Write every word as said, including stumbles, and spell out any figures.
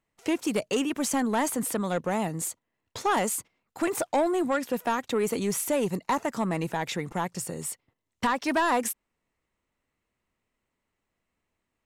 fifty to eighty percent less than similar brands. Plus, Quince only works with factories that use safe and ethical manufacturing practices. Pack your bags.